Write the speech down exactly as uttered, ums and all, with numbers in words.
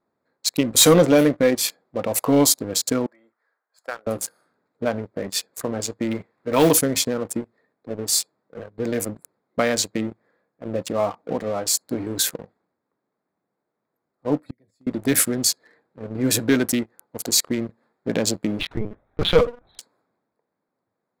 Scheme Personas landing page, but of course there is still the standard landing page from S A P with all the functionality that is uh, delivered by S A P and that you are authorized to use for. I hope you can see the difference in usability of the screen with S A P Scheme Personas.